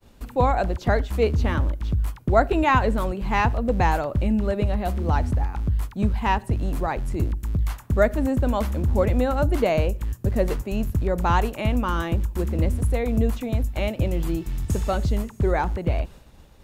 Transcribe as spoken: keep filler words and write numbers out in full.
Four of the Church Fit Challenge. Working out is only half of the battle in living a healthy lifestyle. You have to eat right too. Breakfast is the most important meal of the day because it feeds your body and mind with the necessary nutrients and energy to function throughout the day.